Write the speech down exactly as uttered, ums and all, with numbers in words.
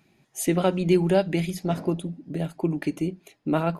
Zebra bide hura berriz margotu beharko lukete, marrak